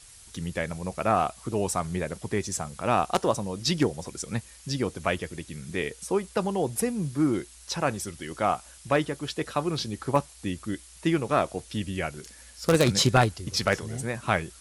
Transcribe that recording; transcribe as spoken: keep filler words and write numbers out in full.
みたいなものから、不動産みたいな固定資産から、あとはその事業もそうですよね。事業って売却できるんで、そういったものを全部チャラにするというか、売却して株主に配っていくっていうのが、こう ピービーアール、ね。それがいちばいということですね。いちばいってことですね。はい。